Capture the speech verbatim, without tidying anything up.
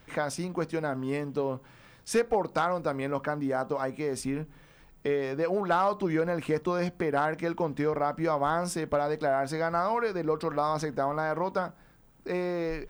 sin cuestionamiento. Se portaron también los candidatos, hay que decir. Eh, de un lado tuvieron el gesto de esperar que el conteo rápido avance para declararse ganadores, del otro lado aceptaron la derrota. Eh,